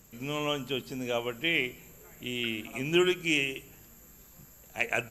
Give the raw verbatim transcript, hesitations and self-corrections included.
యజ్ఞంలోంచి వచ్చింది కాబట్టి ఈ ఇంద్రుడికి